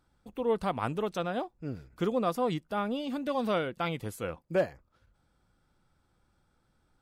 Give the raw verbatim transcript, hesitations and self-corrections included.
고속도로를 다 만들었잖아요. 음. 그러고 나서 이 땅이 현대건설 땅이 됐어요. 네.